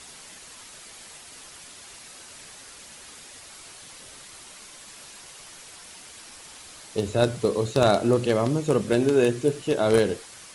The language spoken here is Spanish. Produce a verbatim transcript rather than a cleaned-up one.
Exacto, o sea, lo que más me sorprende de esto es que, a ver,